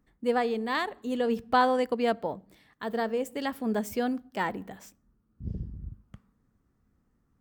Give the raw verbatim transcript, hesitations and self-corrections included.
de Vallenar y el Obispado de Copiapó, a través de la Fundación Cáritas.